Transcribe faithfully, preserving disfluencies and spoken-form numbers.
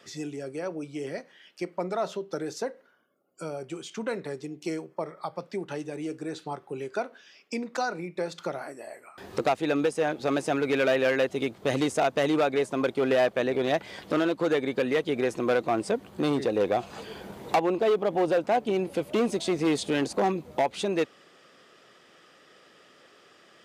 Decision लिया गया वो ये है कि पंद्रह सौ तिरसठ जो स्टूडेंट हैं जिनके ऊपर आपत्ति उठाई जा रही है ग्रेस मार्क को लेकर, इनका रीटेस्ट कराया जाएगा। तो काफ़ी लंबे से समय से हम लोग ये लड़ाई लड़ रहे थे कि पहली सा पहली बार ग्रेस नंबर क्यों ले आए, पहले क्यों नहीं आए, तो उन्होंने खुद एग्री कर लिया कि ग्रेस नंबर का कॉन्सेप्ट नहीं चलेगा। अब उनका ये प्रपोजल था कि in fifteen sixty three students को हम ऑप्शन देते